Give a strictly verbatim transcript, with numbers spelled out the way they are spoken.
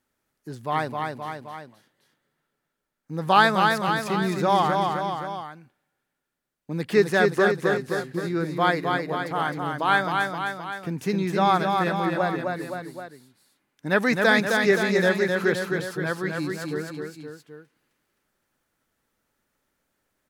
is violent. Is violent. violent. And the violence, and the violence continues on, on, on when the kids, when the kids have birthdays, birthdays you invite at one time. The violence, violence continues on at family weddings. weddings. weddings. And every and Thanksgiving and every Christmas and every Easter.